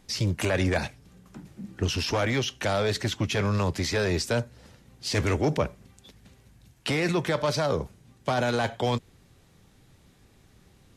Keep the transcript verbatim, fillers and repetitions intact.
sin claridad. Los usuarios, cada vez que escuchan una noticia de esta, se preocupan. ¿Qué es lo que ha pasado? Para la con